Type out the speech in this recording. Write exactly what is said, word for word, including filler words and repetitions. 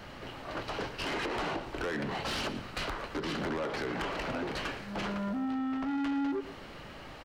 Greg, good luck to you.